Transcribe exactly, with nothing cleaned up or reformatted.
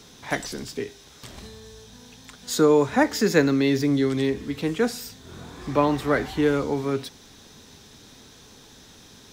Hex instead. So Hex is an amazing unit. We can just bounce right here over to